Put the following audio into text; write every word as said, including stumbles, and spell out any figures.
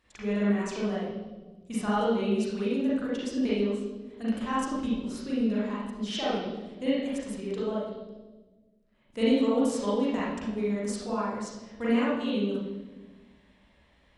Where their master led him, he saw the ladies waving their kerchiefs and veils, and the castle people swinging their hats and shouting in an ecstasy of delight. Then he rode slowly back to where the squires were now eating